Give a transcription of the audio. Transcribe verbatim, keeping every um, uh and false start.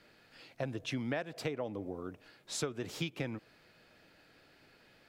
and that you meditate on the word so that he can